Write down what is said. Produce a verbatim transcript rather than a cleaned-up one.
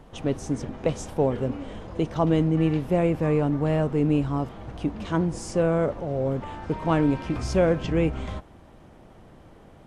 Medicines are best for them. They come in, they may be very, very unwell, they may have acute cancer or requiring acute surgery.